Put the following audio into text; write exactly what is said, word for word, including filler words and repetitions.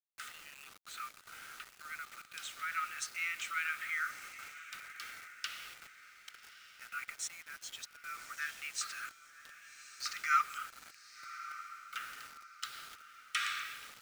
So we're going to put this right on this edge right up here. And I can see that's just about where that needs to, needs to go.